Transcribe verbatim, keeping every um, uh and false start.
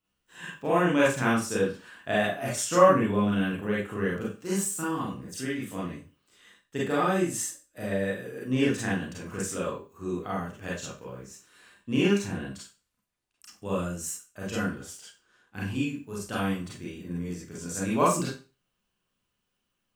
Born in West Hampstead, uh, extraordinary woman and a great career. But this song, it's really funny. The guys, uh, Neil Tennant and Chris Lowe, who are the Pet Shop Boys. Neil Tennant was a journalist and he was dying to be in the music business, and he wasn't